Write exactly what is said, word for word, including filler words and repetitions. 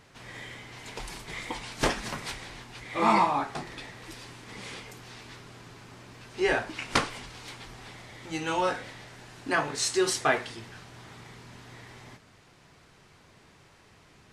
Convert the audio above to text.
Oh. Yeah. You know what? Now we're still spiky.